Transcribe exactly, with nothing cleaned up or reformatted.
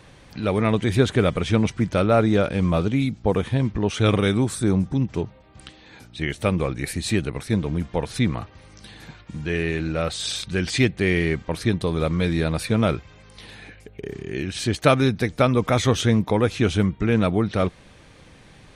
La buena noticia es que la presión hospitalaria en Madrid, por ejemplo, se reduce un punto, sigue estando al diecisiete por ciento, muy por encima de las, del siete por ciento de la media nacional. Eh, se está detectando casos en colegios en plena vuelta al